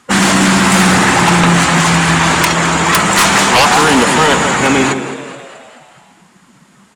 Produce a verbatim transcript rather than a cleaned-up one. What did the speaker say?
Locker in the front coming.